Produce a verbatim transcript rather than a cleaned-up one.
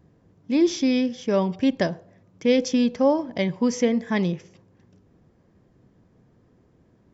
Lee Shih Shiong Peter Tay Chee Toh and Hussein Haniff